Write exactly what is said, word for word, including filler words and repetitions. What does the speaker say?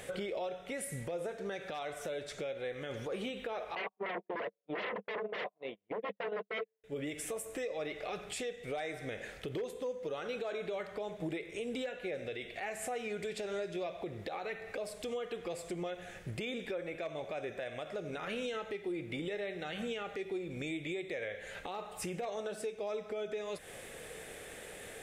की और किस बजट में कार सर्च कर रहे हैं, मैं वही कार आपको अपने यूट्यूब चैनल पे, वो भी एक सस्ते और एक अच्छे प्राइस में। तो दोस्तों पुरानी गाड़ी डॉट कॉम पूरे इंडिया के अंदर एक ऐसा यूट्यूब चैनल है जो आपको direct customer to customer deal करने का मौका देता है। मतलब ना ही यहाँ पे कोई डीलर है, ना ही यहाँ पे कोई मीडिएटर है, आप सीधा ओनर से कॉल करते हैं और